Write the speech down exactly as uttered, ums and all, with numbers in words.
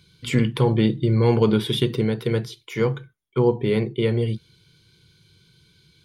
Betül Tanbay est membre de sociétés mathématiques turques, européennes et américaines.